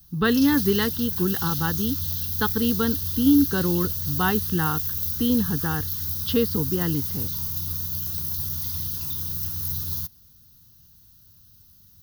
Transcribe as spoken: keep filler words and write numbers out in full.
بلیا ضلع کی کل آبادی تقریباً تین کروڑ بائیس لاکھ تین ہزار چھ سو بیالیس ہے۔